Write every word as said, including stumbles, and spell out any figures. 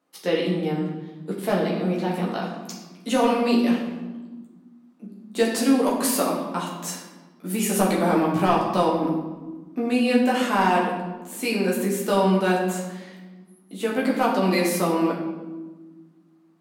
så är det ingen uppföljning med mitt läkande. Jag håller med. Jag tror också att vissa saker behöver man prata om. Med det här sinnestillståndet, jag brukar prata om det som